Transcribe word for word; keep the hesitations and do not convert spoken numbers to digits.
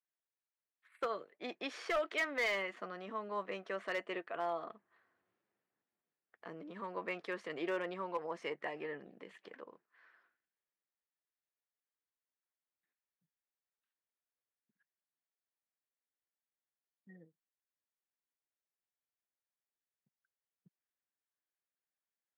そう、い一生懸命その日本語を勉強されてるから、あの日本語勉強してるんで、いろいろ日本語も教えてあげるんですけど。うん。